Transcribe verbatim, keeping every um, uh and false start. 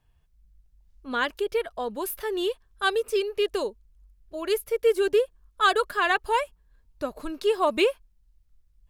মার্কেটের অবস্থা নিয়ে আমি চিন্তিত। পরিস্থিতি যদি আরও খারাপ হয় তখন কী হবে?